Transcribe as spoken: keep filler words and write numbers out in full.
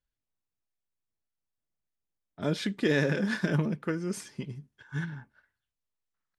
Acho que é, é uma coisa assim.